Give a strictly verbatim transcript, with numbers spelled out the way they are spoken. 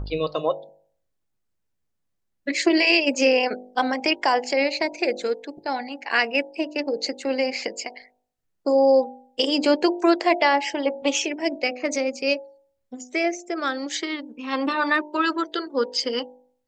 কি মতামত? আসলে এই যে আমাদের কালচারের সাথে যৌতুকটা অনেক আগের থেকে হচ্ছে চলে এসেছে। তো এই যৌতুক প্রথাটা আসলে বেশিরভাগ দেখা যায় যে আস্তে আস্তে মানুষের ধ্যান ধারণার পরিবর্তন হচ্ছে।